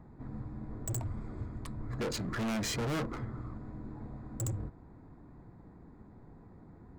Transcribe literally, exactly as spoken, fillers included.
We've got some drive set up.